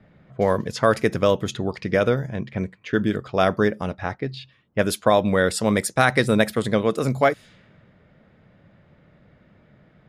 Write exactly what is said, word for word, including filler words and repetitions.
form, it's hard to get developers to work together and kind of contribute or collaborate on a package. You have this problem where someone makes a package and the next person goes, well, it doesn't quite